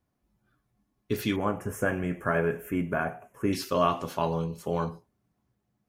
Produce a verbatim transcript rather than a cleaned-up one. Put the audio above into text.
If you want to send me private feedback, please fill out the following form.